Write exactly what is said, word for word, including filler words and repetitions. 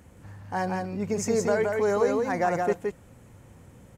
And, and you can you see, see very clearly, clearly I got, I got a fifty.